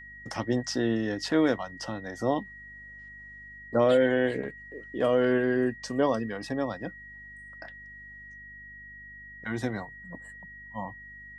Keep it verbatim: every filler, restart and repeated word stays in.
다빈치의 최후의 만찬에서 열, 열두 명 아니면 열세 명 아니야? 열세 명. 어.